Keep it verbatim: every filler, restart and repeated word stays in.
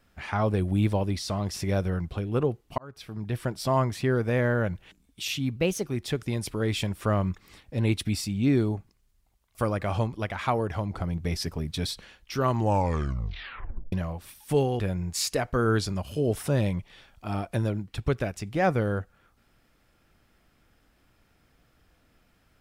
how they weave all these songs together and play little parts from different songs here or there. And she basically took the inspiration from an H B C U for like a home, like a Howard Homecoming, basically just drum line, you know, full and steppers and the whole thing. Uh, and then to put that together,